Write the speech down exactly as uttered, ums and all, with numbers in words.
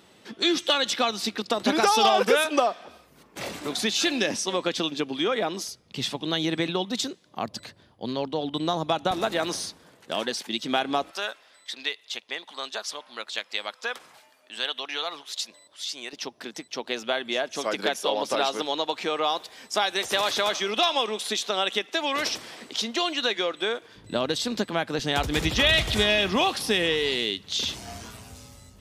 Üç tane çıkardı Secret'tan, takasını aldı. Arkasında. Luxich şimdi smoke açılınca buluyor. Yalnız keşif okundan yeri belli olduğu için artık onun orada olduğundan haberdarlar. Yalnız Laules bir iki mermi attı. Şimdi çekmeyi mi kullanacak, smoke mu bırakacak diye baktı. Üzerine doğru yiyorlar Luxich'in. Luxich'in yeri çok kritik, çok ezber bir yer. Çok Siderex dikkatli olması lazım. Ona bakıyor round. Siderex yavaş yavaş yürüdü ama Luxich'ten hareketli vuruş. İkinci oyuncu da gördü. Laules şimdi takım arkadaşına yardım edecek ve Luxich